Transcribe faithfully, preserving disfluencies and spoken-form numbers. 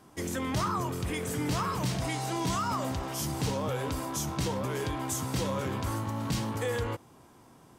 Kicks him off, kicks him off, kicks him off. Spoil, spoil, spoil.